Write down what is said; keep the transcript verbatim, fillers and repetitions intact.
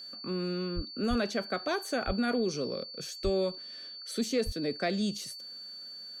Но, начав копаться, обнаружила, что существенное количество